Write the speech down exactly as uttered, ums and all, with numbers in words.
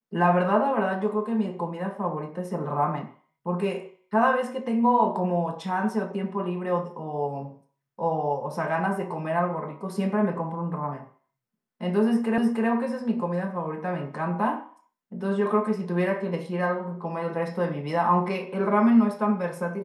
La verdad, la verdad, yo creo que mi comida favorita es el ramen, porque cada vez que tengo como chance o tiempo libre o, o, o, o sea, ganas de comer algo rico, siempre me compro un ramen. Entonces creo, creo que esa es mi comida favorita, me encanta. Entonces yo creo que si tuviera que elegir algo que comer el resto de mi vida, aunque el ramen no es tan versátil